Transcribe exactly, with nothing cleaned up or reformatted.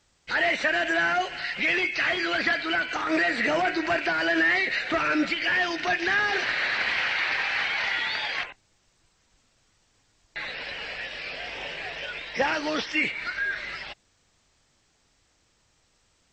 अरे शरदराव, गेली चाळीस वर्षात तुला काँग्रेस गवत उपटता आलं नाही, तो आमची काय उपटणार? ह्या गोष्टी